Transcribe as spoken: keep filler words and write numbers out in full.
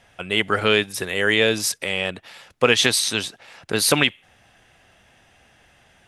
neighborhoods and areas, and but it's just there's there's so many